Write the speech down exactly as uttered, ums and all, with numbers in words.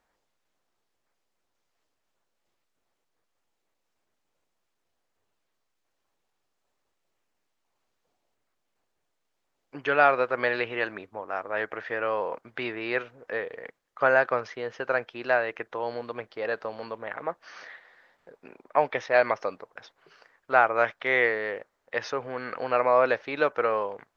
Yo la verdad también elegiría el mismo, la verdad yo prefiero vivir eh, con la conciencia tranquila de que todo el mundo me quiere, todo el mundo me ama, aunque sea el más tonto, pues. La verdad es que eso es un, un arma de doble filo, pero